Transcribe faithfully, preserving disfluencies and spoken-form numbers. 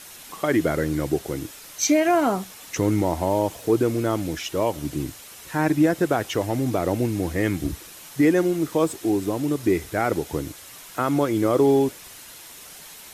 کاری برای اینا بکنی. چرا؟ چون ماها خودمونم مشتاق بودیم. تربیت بچه هامون برامون مهم بود. دلمون میخواست اوضاعمون رو بهتر بکنیم. اما اینا رو